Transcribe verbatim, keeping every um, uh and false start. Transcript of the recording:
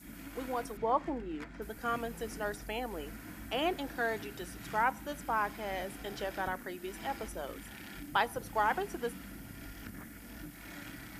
We want to welcome you to the Common Sense Nurse family and encourage you to subscribe to this podcast and check out our previous episodes. By subscribing to this